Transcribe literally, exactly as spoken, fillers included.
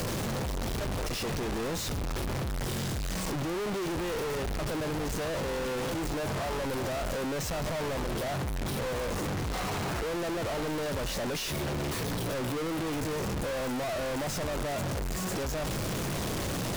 Teşekkür ediyoruz. Göründüğü gibi e, kafelerimizde e, hizmet anlamında, e, mesafe anlamında e, önlemler alınmaya başlamış. E, göründüğü gibi e, ma, e, masalarda ceza